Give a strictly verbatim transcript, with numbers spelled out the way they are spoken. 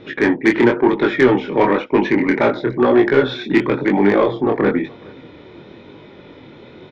que impliquin aportacions o responsabilitats econòmiques i patrimonials no previstes.